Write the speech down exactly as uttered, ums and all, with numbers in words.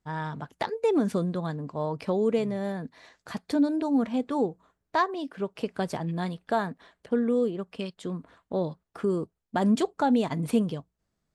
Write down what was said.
아, 막 땀 대면서 운동하는 거. 음. 겨울에는 같은 운동을 해도 땀이 그렇게까지 안 나니까 별로 이렇게 좀, 어, 그 만족감이 안 생겨.